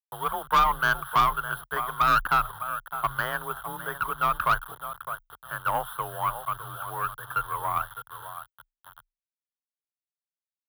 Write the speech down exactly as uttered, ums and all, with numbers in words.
Little brown men found in this big Americana, a man with whom they could not trifle, and also one on whose word they could rely.